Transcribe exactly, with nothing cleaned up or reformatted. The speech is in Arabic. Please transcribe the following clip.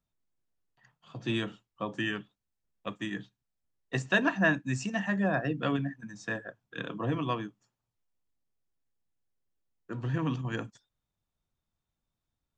خطير خطير خطير. استنى، احنا نسينا حاجة عيب قوي ان احنا ننساها، ابراهيم الابيض. ابراهيم الابيض.